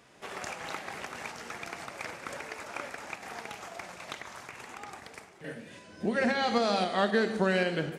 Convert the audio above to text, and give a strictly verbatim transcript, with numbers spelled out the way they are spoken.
We're going to have uh, our good friend